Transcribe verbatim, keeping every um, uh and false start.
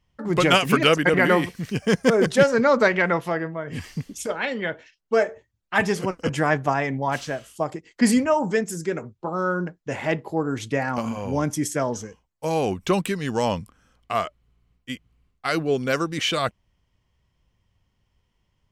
With but Justin. Not for he W W E. No, Justin knows I ain't got no fucking money, so I ain't gonna. But I just want to drive by and watch that fucking, because you know Vince is gonna burn the headquarters down oh. once he sells it. Oh, don't get me wrong. Uh, I will never be shocked